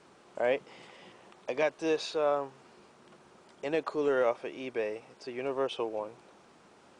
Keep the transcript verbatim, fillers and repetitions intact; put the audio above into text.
Alright, I got this um, intercooler off of eBay. It's a universal one.